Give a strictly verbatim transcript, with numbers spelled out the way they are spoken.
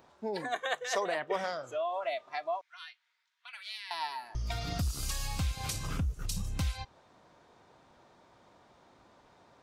Show đẹp quá ha. Số đẹp hai mươi mốt. Rồi, bắt đầu nha.